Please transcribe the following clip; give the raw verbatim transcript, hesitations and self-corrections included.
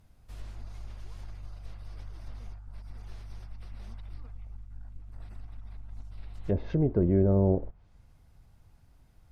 いや、趣味という名の